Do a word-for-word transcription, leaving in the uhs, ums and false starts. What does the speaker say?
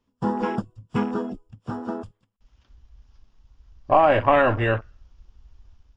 Hi, Hiram here.